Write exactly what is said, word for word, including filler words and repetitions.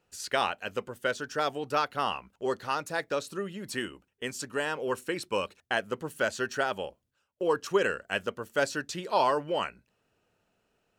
Scott at the professor travel dot com or contact us through YouTube, Instagram, or Facebook at The Professor Travel or Twitter at The Professor T R one.